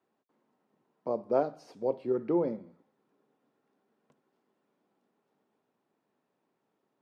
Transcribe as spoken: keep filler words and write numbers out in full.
But that's what you're doing.